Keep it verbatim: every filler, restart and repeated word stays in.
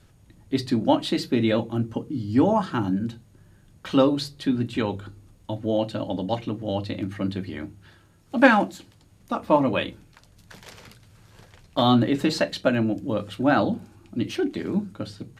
is to watch this video and put your hand close to the jug of water or the bottle of water in front of you, about that far away. And if this experiment works well, and it should do, because the